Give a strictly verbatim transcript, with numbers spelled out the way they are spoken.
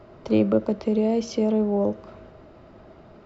три богатыря и серый волк